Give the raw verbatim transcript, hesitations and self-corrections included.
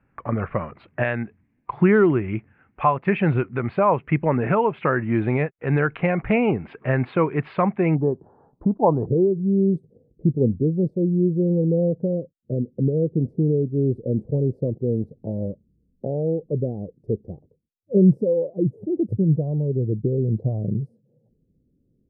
on their phones. And clearly, politicians themselves, people on the Hill have started using it in their campaigns. And so it's something that people on the Hill have used, people in business are using in America, and American teenagers and twenty-somethings are all about TikTok. And so I think it's been downloaded a billion times.